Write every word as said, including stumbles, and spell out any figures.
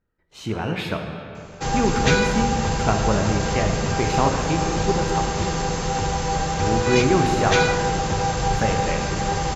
洗完了手，又重新穿过了那片被烧得黑乎乎的草地。乌龟又笑了，狒狒，